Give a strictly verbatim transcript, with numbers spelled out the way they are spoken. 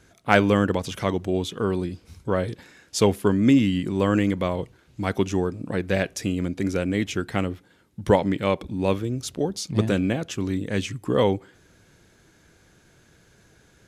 I learned about the Chicago Bulls early, right? So for me, learning about Michael Jordan, right, that team and things of that nature kind of brought me up loving sports. Yeah. But then naturally, as you grow,